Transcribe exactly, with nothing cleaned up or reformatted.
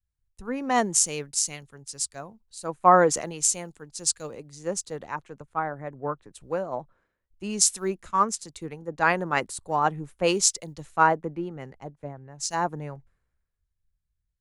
Three men saved San Francisco. So far as any San Francisco existed after the fire had worked its will, these three constituting the dynamite squad who faced and defied the demon at Van Ness Avenue.